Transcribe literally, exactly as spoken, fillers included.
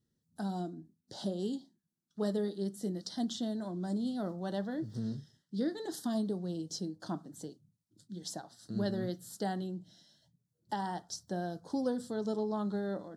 um, pay, whether it's in attention or money or whatever, mm-hmm. you're going to find a way to compensate yourself, mm-hmm. whether it's standing at the cooler for a little longer or